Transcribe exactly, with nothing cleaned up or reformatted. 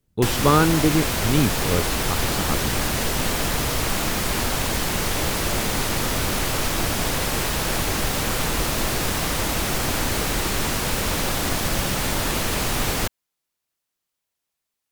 عثمان بن حنیف ٲسۍ اکھ صحابی۔